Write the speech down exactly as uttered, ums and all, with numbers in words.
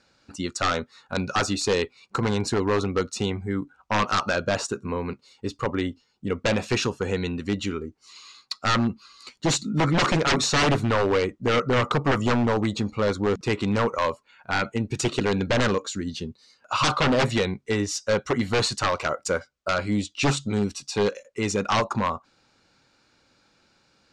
of time. And as you say, coming into a Rosenborg team who aren't at their best at the moment is probably, you know, beneficial for him individually. Um, just look, looking outside of Norway, there, there are a couple of young Norwegian players worth taking note of, um, in particular in the Benelux region. Hakon Evjen is a pretty versatile character uh, who's just moved to is at Alkmaar.